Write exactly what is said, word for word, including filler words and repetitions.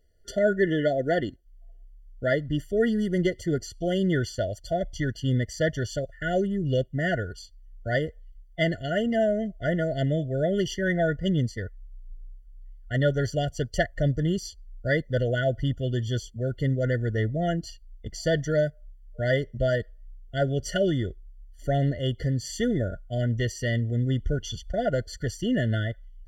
targeted already, right? Before you even get to explain yourself, talk to your team, et cetera. So how you look matters, right? And I know, I know, I'm, we're only sharing our opinions here. I know there's lots of tech companies, right, that allow people to just work in whatever they want, et cetera, right? But I will tell you, from a consumer on this end, when we purchase products, Christina and I,